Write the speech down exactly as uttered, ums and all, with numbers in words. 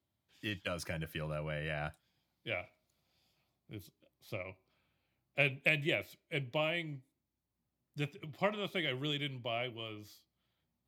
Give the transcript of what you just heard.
It does kind of feel that way, yeah. Yeah. It's, so, and and yes, and buying, the th- part of the thing I really didn't buy was